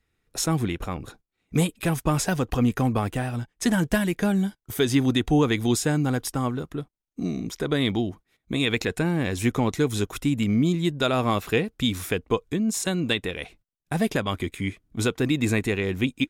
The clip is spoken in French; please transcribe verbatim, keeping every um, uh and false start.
sans vous les prendre. Mais quand vous pensez à votre premier compte bancaire, tu sais, dans le temps à l'école, là, vous faisiez vos dépôts avec vos scènes dans la petite enveloppe. Là. Hum, c'était bien beau. Mais avec le temps, ce vieux compte-là vous a coûté des milliers de dollars en frais, puis vous ne faites pas une scène d'intérêt. Avec la banque Q, vous obtenez des intérêts élevés et